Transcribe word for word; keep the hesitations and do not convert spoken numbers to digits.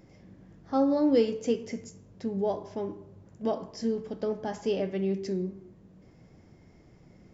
how long will it take to to walk from walk to Potong Pasir Avenue two